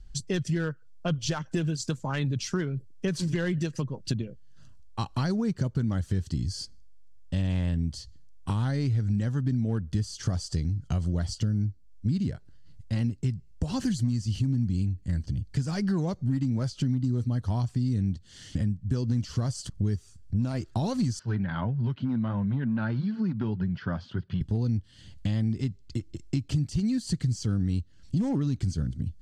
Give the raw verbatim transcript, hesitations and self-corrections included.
if your objective is to find the truth. It's very difficult to do. I wake up in my fifties and I have never been more distrusting of Western media. And it bothers me as a human being, Anthony, because I grew up reading Western media with my coffee and and building trust with night. Obviously now, looking in my own mirror, naively building trust with people. And and it, it, it continues to concern me. You know what really concerns me?